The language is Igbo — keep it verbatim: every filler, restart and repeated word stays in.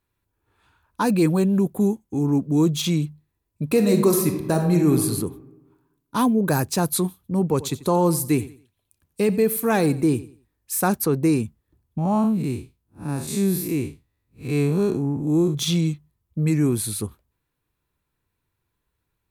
A ga-enwe nnukwu urukpu ojii nke na-egosipụta mmiri ozuzo. Anwụ ga-achatụ n'ụbọchị Tọzdee, ebe Fraịde, Satọde, Mọnde na Tuzdee ga-enwe urukpu ojii mmiri ozuzo.